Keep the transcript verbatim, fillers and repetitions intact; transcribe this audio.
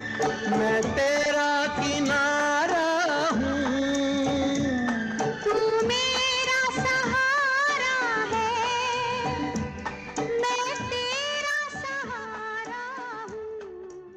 मैं तेरा किनारा हूँ, तू मेरा सहारा है, मैं तेरा सहारा हूँ।